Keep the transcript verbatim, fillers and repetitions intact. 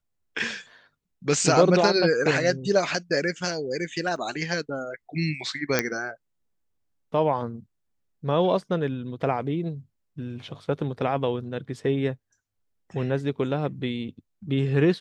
بس عامة وبرضو عندك الحاجات دي لو حد عرفها وعرف يلعب عليها ده تكون مصيبة يا جدعان. طبعا، ما هو اصلا المتلاعبين، الشخصيات المتلاعبة والنرجسية والناس دي كلها بي... بيهرسوا